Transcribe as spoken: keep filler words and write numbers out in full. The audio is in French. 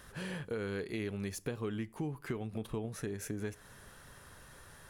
euh, et on espère l'écho que rencontreront ces, ces